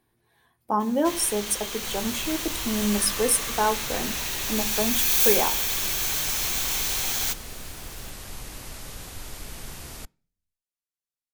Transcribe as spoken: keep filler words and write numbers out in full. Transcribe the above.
Bonneville sits at the juncture between the Swiss Valgrind and the French Priape.